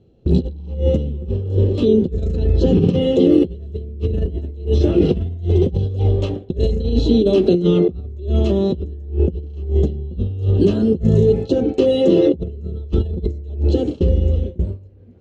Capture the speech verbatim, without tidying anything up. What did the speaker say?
しようかな何度も言っちゃって